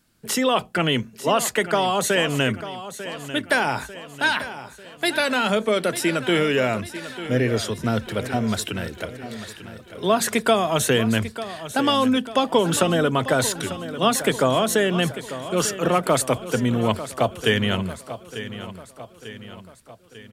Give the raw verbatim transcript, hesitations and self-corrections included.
Silakkani, laskekaa asenne. Mitä? Äh? Mitä nää höpötät siinä tyhjään? Merirosvot näyttivät hämmästyneiltä. Laskekaa asenne. Tämä on nyt pakon sanelema käsky. Laskekaa asenne, jos rakastatte minua, kapteenianne.